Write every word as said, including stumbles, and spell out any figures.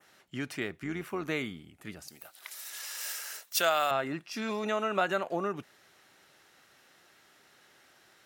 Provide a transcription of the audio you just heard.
유투의 Beautiful Day 들으셨습니다. 자, 일 주년을 맞이하는 오늘부터